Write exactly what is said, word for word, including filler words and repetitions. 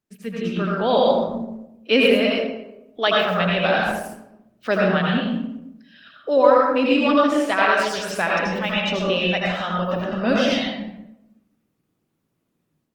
the deeper goal? Is it, like for many of us, for the money? Or maybe you want the status, respect, and financial gain that come with the promotion.